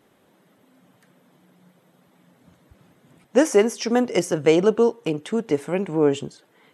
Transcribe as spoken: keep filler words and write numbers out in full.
This instrument is available in two different versions.